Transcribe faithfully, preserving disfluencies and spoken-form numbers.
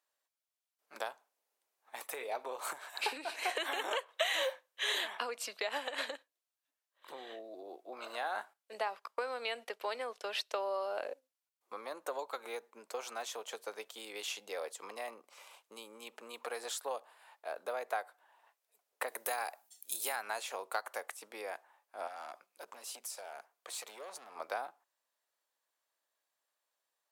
Да, это я был. А у тебя? У, у меня? Да, в какой момент ты понял то, что... Момент того, как я тоже начал что-то такие вещи делать. У меня не, не, не произошло... Давай так, когда я начал как-то к тебе э, относиться по-серьезному, да,